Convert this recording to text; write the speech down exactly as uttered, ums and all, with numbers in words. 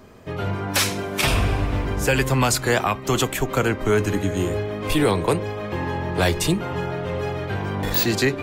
셀리턴 마스크의 압도적 효과를 보여드리기 위해 필요한 건 라이팅? 씨지?